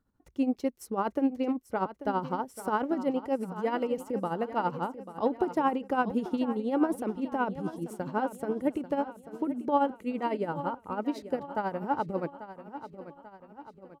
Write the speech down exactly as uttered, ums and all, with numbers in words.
किञ्चित् स्वातन्त्र्यं प्राप्ताः सार्वजनिकविद्यालयस्य बालकाः औपचारिकाभिः नियमसंहिताभिः सह सङ्घटित फुट्बाल् क्रीडायाः आविष्कर्तारः अभवन्।